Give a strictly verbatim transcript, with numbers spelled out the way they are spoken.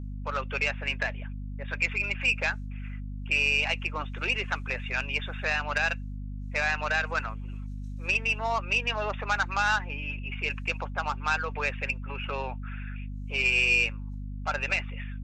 por la autoridad sanitaria. ¿Eso qué significa? Que hay que construir esa ampliación y eso se va a demorar, se va a demorar, bueno, mínimo mínimo dos semanas más y, y si el tiempo está más malo puede ser incluso eh, un par de meses.